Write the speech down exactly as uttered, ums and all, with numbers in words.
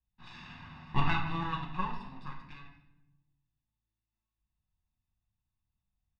We'll have more on the post.